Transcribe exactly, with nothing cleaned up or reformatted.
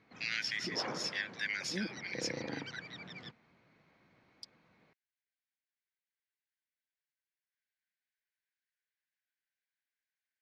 No, sí, sí, sí, sí, demasiado buenísimo.